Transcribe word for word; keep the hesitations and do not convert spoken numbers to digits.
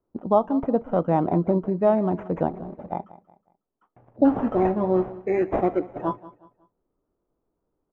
Welcome to the program, and thank you very much for joining us today. Thank you, Daniel. It's very excited to talk.